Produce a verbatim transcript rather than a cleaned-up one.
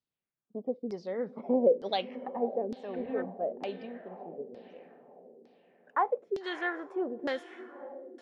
Because she deserves it. Like, I sound so weird, but I do think she deserves it. I think she deserves it too, because